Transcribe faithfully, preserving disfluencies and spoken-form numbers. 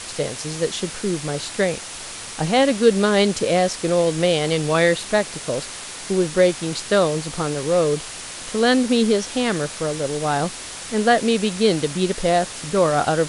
circumstances that should prove my strength. I had a good mind to ask an old man in wire spectacles, who was breaking stones upon the road, to lend me his hammer for a little while, and let me begin to beat a path to Dora out of